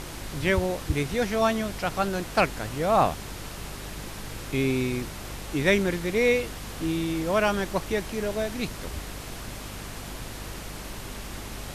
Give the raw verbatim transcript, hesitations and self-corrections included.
llevo dieciocho años trabajando en Talca, llevaba. Y, y de ahí me retiré y ahora me cogí aquí la Calle Cristo.